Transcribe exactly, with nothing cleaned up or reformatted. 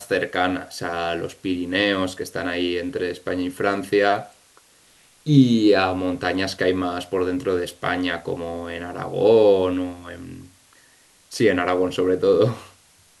cercanas a los Pirineos, que están ahí entre España y Francia, y a montañas que hay más por dentro de España, como en Aragón o en... Sí, en Aragón sobre todo.